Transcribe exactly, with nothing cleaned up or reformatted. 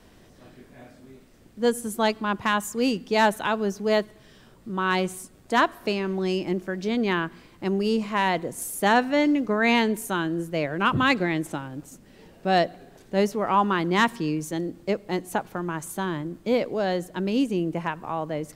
Like your past week? This is like my past week. Yes, I was with my step family in Virginia, and we had seven grandsons there. Not my grandsons, but those were all my nephews, and it, except for my son. It was amazing to have all those